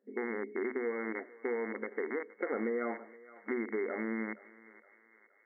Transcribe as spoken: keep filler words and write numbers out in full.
Cô chỉ cô Ngọc cô một ca sĩ rất là mê ông. Đi từ ông